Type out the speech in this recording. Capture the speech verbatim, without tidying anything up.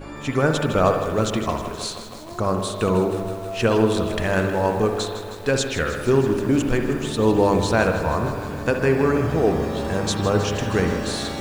She glanced about the rusty office. Gaunt stove, shelves of tan law books, desk chair filled with newspapers so long sat upon that they were in holes and smudged to grayness.